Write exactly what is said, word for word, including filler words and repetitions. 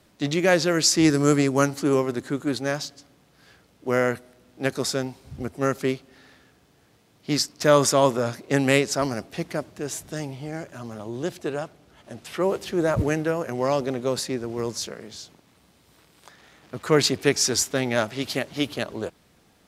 Did you guys ever see the movie One Flew Over the Cuckoo's Nest? Where Nicholson, McMurphy, he tells all the inmates, I'm going to pick up this thing here, I'm going to lift it up and throw it through that window, and we're all going to go see the World Series. Of course, he picks this thing up. He can't, he can't lift.